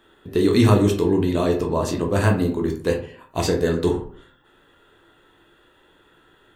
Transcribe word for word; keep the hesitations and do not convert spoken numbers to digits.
Et ei ole ihan just ollut niin aito, vaan siinä on vähän niin kuin nyt aseteltu